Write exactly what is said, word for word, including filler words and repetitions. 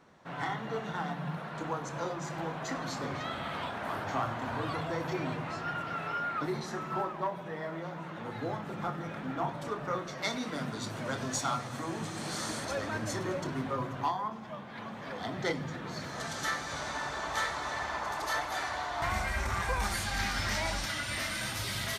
hand in hand towards Earlsfort Tube Station, trying to build up their dreams. Police have cordoned off the area and have warned the public not to approach any members of the Rebel Sound crew, which they consider to be both armed and dangerous.